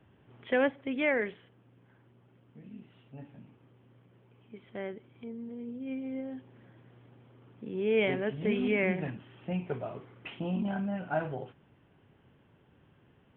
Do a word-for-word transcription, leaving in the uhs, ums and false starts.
Show us the years. What are you sniffing? He said, in the year. Yeah, that's the year. If you even think about peeing on it, I will